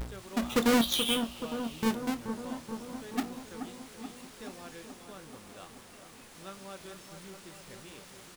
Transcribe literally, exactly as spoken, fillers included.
목적으로 지금 목적인 주대화를 확보하는 겁니다. 중앙화된 분류 시스템이